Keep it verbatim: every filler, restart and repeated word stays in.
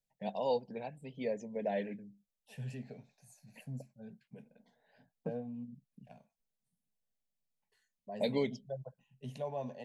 Hör auf, du kannst nicht hier so beleidigen. Entschuldigung, das ist Fußball. Tut mir leid. Ähm, ja. Weiß Na gut. Nicht. Ich glaube, am Ende